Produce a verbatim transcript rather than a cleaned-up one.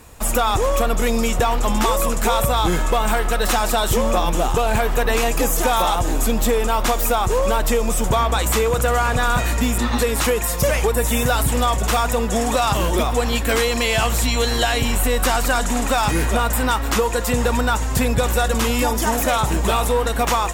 Tryna bring me down amma sun kasa. Ban harka da shashashu, ban harka da yan iska. Sun ce na kwafsa, na ce musu babai sai wata rana. These ain't straight, wata kila suna bukatan guga. Duk wani kare mai haushi wallahi sai ta sha duka. Na tuna lokacin da muna cin gabza da miyan kuka. Na zo da kafa